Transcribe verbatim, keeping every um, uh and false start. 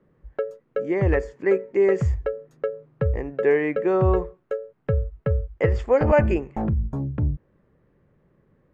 Yeah, let's flick this. And there you go. It's fully working.